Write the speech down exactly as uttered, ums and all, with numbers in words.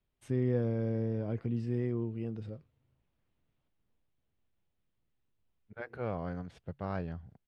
C'est euh, alcoolisé ou rien de ça. D'accord, ouais, non, mais c'est pas pareil, hein.